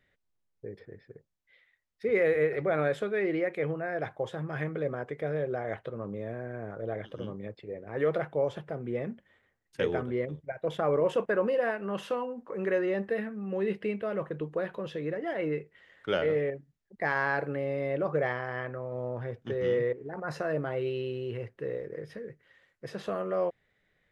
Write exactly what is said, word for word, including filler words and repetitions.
Sí, sí, sí. Sí, eh, eh, bueno, eso te diría que es una de las cosas más emblemáticas de la gastronomía, de la Ujú. gastronomía chilena. Hay otras cosas también, eh, Seguro. también platos sabrosos, pero mira, no son ingredientes muy distintos a los que tú puedes conseguir allá. Y, Claro. eh, carne, los granos, Ujú. este, la masa de maíz, este, ese- esos son los